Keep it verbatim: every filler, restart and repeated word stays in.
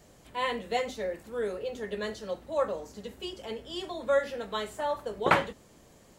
and ventured through interdimensional portals to defeat an evil version of myself that wanted to